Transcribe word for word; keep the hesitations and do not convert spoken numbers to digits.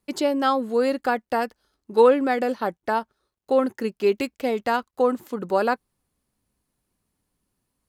चें नांव वयर काडटात गोल्ड मॅडल हाडटा कोण क्रिकेटीक खेळटा कोण फुटबॉलाक